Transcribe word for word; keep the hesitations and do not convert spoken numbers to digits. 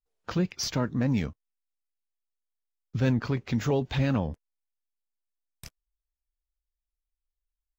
Click Start menu. Then click Control Panel.